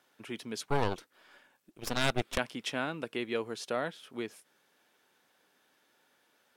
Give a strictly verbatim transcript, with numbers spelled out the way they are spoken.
entry to Miss World. It was an ad with Jackie Chan that gave Yo her start with